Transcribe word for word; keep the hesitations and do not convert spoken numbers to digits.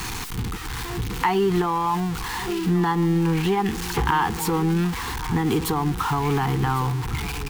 Ei lawng nan rianh ahcun nan i cawm kho lai lo.